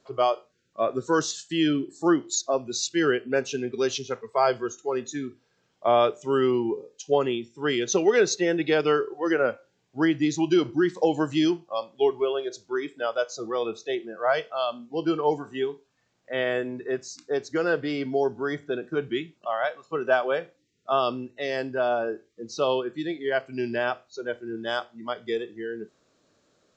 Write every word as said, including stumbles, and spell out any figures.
about uh, the first few fruits of the Spirit mentioned in Galatians chapter five, verse twenty-two uh, through twenty-three. And so we're going to stand together. We're going to read these. We'll do a brief overview. Um, Lord willing, it's brief. Now, that's a relative statement, right? Um, we'll do an overview, and it's it's going to be more brief than it could be. All right, let's put it that way. Um, and uh, and so if you think your afternoon nap, it's an afternoon nap, you might get it here in